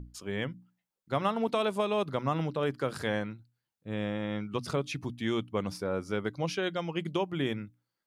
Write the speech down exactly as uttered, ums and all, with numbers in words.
עשרים, גם לנו מותר לבלות, גם לנו מותר להתקרחן, לא צריך להיות שיפוטיות בנושא הזה, וכמו שגם ריק דובלין